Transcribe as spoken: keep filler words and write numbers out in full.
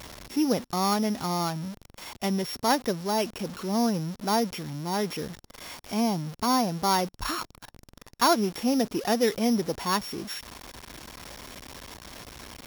He went on and on, and the spark of light kept growing larger and larger, and by and by, pop! Out he came at the other end of the passage.